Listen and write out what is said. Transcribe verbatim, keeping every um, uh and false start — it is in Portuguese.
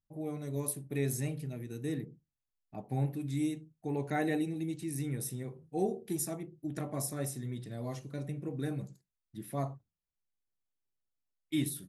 é um negócio presente na vida dele, a ponto de colocar ele ali no limitezinho, assim, eu, ou quem sabe ultrapassar esse limite, né? Eu acho que o cara tem problema, de fato. Isso.